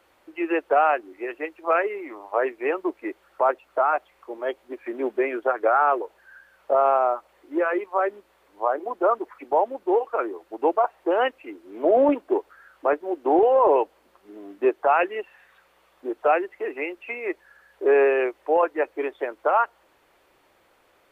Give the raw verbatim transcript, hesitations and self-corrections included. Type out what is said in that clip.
de detalhes. E a gente vai, vai vendo que parte tática, como é que definiu bem o Zagallo. Ah, e aí vai, vai mudando. O futebol mudou, cara. Mudou bastante, muito. Mas mudou detalhes, detalhes que a gente é, pode acrescentar